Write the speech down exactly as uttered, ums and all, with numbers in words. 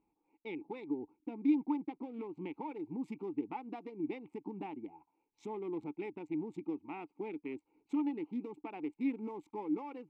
El juego también cuenta con los mejores músicos de banda de nivel secundaria. Solo los atletas y músicos más fuertes son elegidos para vestir los colores